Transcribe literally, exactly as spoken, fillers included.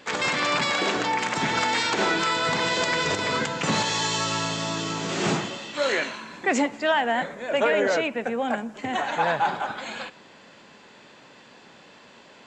Brilliant. Good. Do you like that? Yeah, they're going cheap if you want them. Yeah.